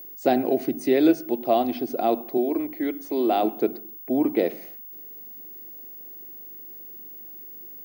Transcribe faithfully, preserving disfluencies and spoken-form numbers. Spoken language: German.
Sein offizielles botanisches Autorenkürzel lautet Burgef.